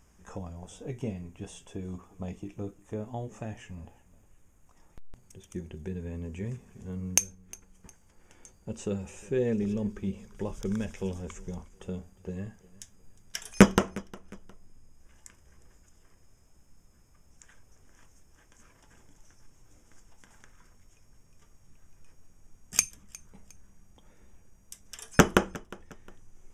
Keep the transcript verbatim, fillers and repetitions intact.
coils, again just to make it look uh, old-fashioned. Just give it a bit of energy, and uh, that's a fairly lumpy block of metal I've got uh, there.